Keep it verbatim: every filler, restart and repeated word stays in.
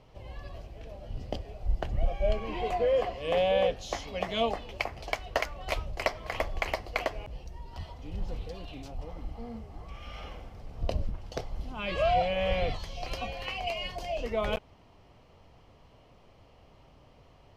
It's way to go. Junior's okay with you not holding. Nice catch. There you go.